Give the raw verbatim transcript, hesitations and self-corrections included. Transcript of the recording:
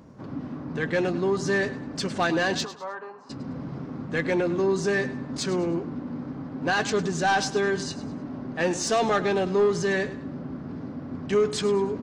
They're going to lose it to financial burdens. They're going to lose it to natural disasters. And some are going to lose it due to